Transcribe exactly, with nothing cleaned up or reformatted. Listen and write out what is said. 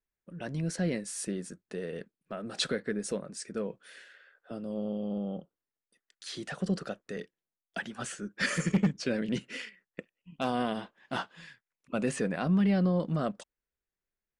ランニングサイエンスって、まあ、まあ、直訳でそうなんですけど、あのー聞いたこととかってあります？ちなみに。ああ、あ、まあですよね。あんまりあの、まあ、